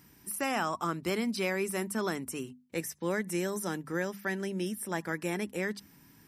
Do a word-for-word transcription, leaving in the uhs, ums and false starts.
Sale on Ben and Jerry's and Talenti. Explore deals on grill-friendly meats like organic air